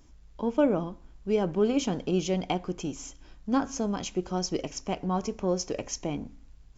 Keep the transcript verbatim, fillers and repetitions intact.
overall we are bullish on Asian equities not so much because we expect multiples to expand